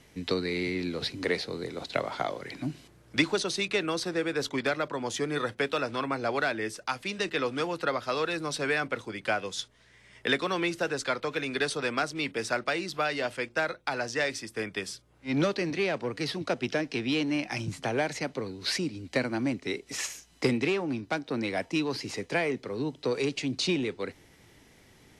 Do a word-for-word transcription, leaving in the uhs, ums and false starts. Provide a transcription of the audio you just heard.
de los ingresos de los trabajadores, ¿no? Dijo eso sí que no se debe descuidar la promoción y respeto a las normas laborales a fin de que los nuevos trabajadores no se vean perjudicados. El economista descartó que el ingreso de más MIPES al país vaya a afectar a las ya existentes. No tendría, porque es un capital que viene a instalarse a producir internamente. Es, tendría un impacto negativo si se trae el producto hecho en Chile, por ejemplo.